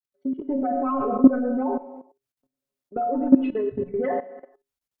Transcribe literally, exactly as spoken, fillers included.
Si tu ne fais pas ça au bout d'un moment, bah, au début tu vas être régulière,